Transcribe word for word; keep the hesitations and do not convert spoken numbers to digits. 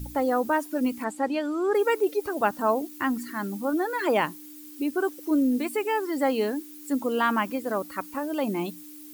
हाथायाव बासफोरनि थासारिया ओरैबायदि गिथाव बाथाव आं सानहरनोनो हाया। बेफोरो खुनबेसे गाज्रि जायो जोंखौ लामा गेजेराव थाबथाहोलायनाय।